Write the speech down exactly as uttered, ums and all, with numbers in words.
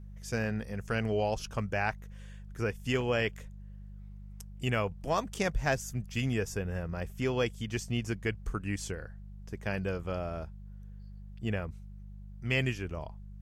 Jackson and Fran Walsh come back, because I feel like, you know, Blomkamp has some genius in him. I feel like he just needs a good producer to kind of, uh, you know, manage it all.